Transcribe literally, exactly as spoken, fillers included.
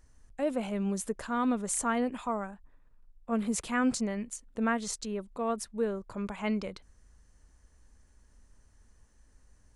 Over him was the calm of a silent horror, on his countenance the majesty of God's will comprehended.